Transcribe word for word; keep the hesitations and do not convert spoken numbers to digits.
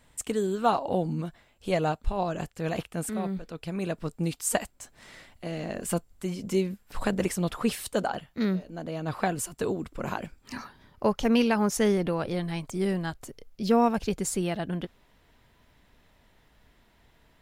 skriva om hela paret, hela äktenskapet mm. och Camilla på ett nytt sätt. Eh, så att det, det skedde liksom något skifte där mm. eh, när Diana själv satte ord på det här. Ja. Och Camilla, hon säger då i den här intervjun att jag var kritiserad under